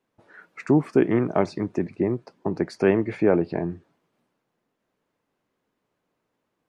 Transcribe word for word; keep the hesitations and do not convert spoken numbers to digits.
stufte ihn als intelligent und extrem gefährlich ein.